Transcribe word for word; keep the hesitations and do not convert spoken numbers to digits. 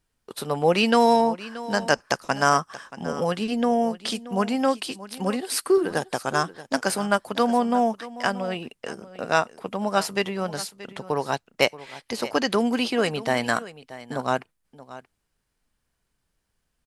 その森の、なんだったかな、も森のき、森のき、森のスクールだったかな、なんかそんな子供の、あの、いが、子供が遊べるようなスところがあって、で、そこでどんぐり拾いみたいなのがある。